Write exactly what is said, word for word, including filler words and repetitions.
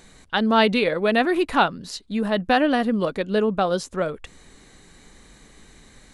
And my dear, whenever he comes, you had better let him look at little Bella's throat.